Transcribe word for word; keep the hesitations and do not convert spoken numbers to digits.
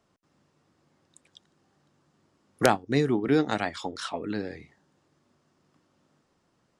เราไม่รู้เรื่องอะไรของเขาเลย